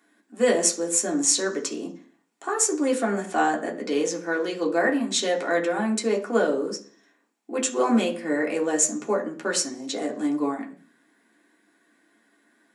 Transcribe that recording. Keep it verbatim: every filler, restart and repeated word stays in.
This with some acerbity, possibly from the thought that the days of her legal guardianship are drawing to a close, which will make her a less important personage at Llangorren.